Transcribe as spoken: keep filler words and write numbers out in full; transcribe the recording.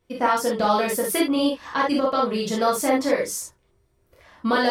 one thousand dollars sa Sydney at iba pang regional centers.